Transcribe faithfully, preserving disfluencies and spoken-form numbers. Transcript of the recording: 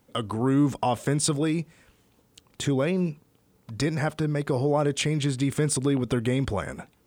a groove offensively, Tulane didn't have to make a whole lot of changes defensively with their game plan.